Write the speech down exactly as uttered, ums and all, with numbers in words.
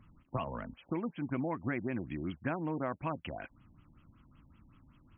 tolerance. To listen to more great interviews, download our podcast.